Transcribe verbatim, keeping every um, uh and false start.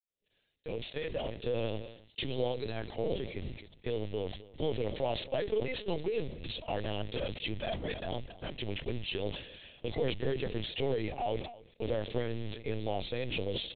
Don't stay down uh, too long in that hole. You can feel a little, little bit of frostbite, but at least the winds are not uh, too bad right now. Not too much wind chill. Of course, very different story out with our friends in Los Angeles.